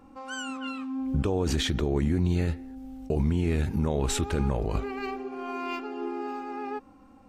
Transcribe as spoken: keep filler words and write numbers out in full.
douăzeci și doi iunie o mie nouă sute nouă.